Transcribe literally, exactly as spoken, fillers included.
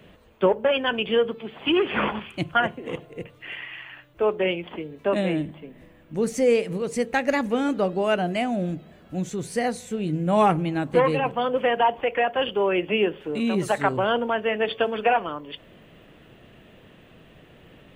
Tô bem na medida do possível, mas tô bem sim, tô é. bem sim. Você você tá gravando agora, né, um, um sucesso enorme na T V. Tô gravando Verdades Secretas dois, isso. isso. Estamos acabando, mas ainda estamos gravando.